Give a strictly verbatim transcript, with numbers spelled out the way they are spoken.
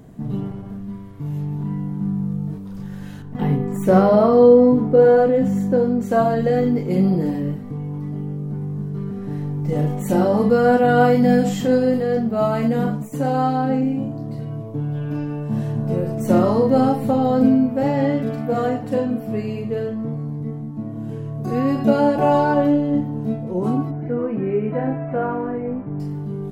Ein Zauber ist uns allen inne, der Zauber einer schönen Weihnachtszeit, der Zauber von weltweitem Frieden, überall und zu jeder Zeit.